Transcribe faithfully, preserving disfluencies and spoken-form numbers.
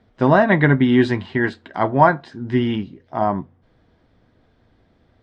The line I'm going to be using here is, I want the um,